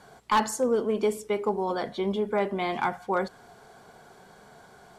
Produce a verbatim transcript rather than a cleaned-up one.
Absolutely despicable that gingerbread men are forced